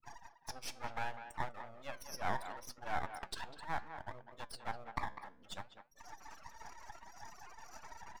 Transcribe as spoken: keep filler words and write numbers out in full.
zwischen den beiden koordiniert, die sie auch alles wieder getrennt hatten und wieder zusammengekommen sind.